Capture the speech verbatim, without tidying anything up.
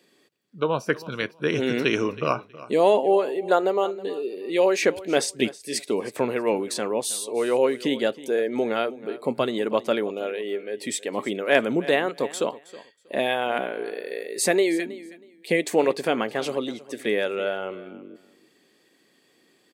De har sex millimeter, det är ett till trehundra. Mm. Ja, och ibland när man... Jag har köpt mest brittisk då, från Heroics and Ross. Och jag har ju krigat många kompanier och bataljoner i tyska maskiner. Och även modernt också. Eh, sen är ju... Kan ju tvåhundraåttiofem man kanske ha lite fler... Eh,